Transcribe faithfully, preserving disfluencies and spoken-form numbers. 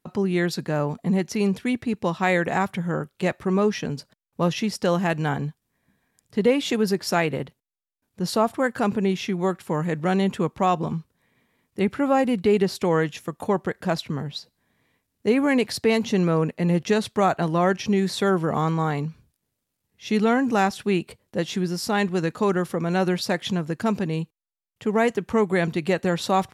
couple years ago and had seen three people hired after her get promotions while she still had none. Today she was excited. The software company she worked for had run into a problem. They provided data storage for corporate customers. They were in expansion mode and had just brought a large new server online. She learned last week that she was assigned with a coder from another section of the company to write the program to get their software